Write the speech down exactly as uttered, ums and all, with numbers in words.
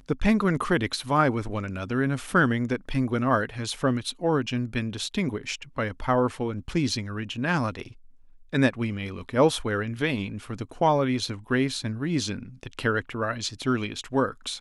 The Penguin critics vie with one another in affirming that Penguin art has from its origin been distinguished by a powerful and pleasing originality, and that we may look elsewhere in vain for the qualities of grace and reason that characterize its earliest works.